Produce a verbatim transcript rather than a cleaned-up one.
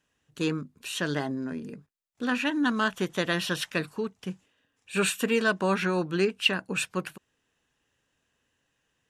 Тім вселенної. Блаженна мати Тереза з Калькутти зустріла Боже обличчя у спотворенні.